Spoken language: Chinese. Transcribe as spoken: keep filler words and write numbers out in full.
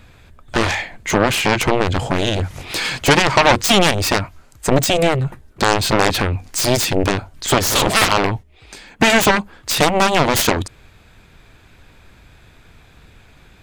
哎，着实充满着回忆啊，决定好好纪念一下。怎么纪念呢？当然是来场激情的最骚法喽！必须说，前男友的手